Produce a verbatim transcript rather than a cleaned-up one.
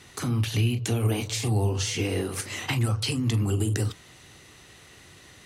Complete the ritual, Shiv, and your kingdom will be built.